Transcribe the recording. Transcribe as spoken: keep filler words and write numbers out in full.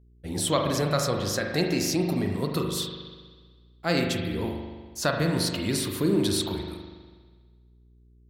Em sua apresentação de setenta e cinco minutos, a H B O, sabemos que isso foi um descuido.